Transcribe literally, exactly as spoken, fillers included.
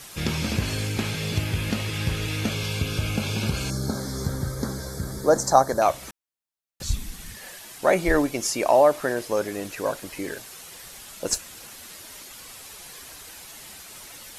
Let's talk about printers. Right here we can see all our printers loaded into our computer. Let's